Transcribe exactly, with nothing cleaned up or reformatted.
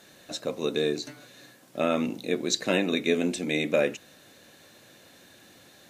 last couple of days. Um, it was kindly given to me by